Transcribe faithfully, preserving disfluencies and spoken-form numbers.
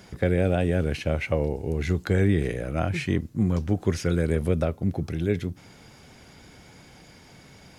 care era iarăși așa o, o jucărie era și mă bucur să le revăd acum cu prilejul.